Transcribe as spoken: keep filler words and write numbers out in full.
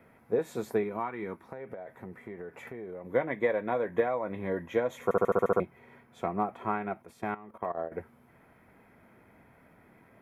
This is the audio playback computer too. I'm going to get another Dell in here just for so I'm not tying up the sound card.